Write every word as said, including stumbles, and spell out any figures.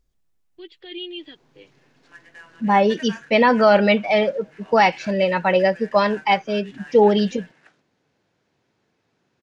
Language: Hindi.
कुछ कर ही नहीं सकते। भाई इस पे ना गवर्नमेंट को एक्शन लेना पड़ेगा कि कौन ऐसे चोरी